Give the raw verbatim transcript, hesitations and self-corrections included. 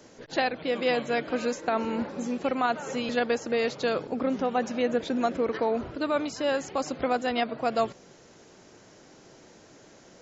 Czerpię wiedzę, korzystam z informacji, żeby sobie jeszcze ugruntować wiedzę przed maturką. Podoba mi się sposób prowadzenia wykładów.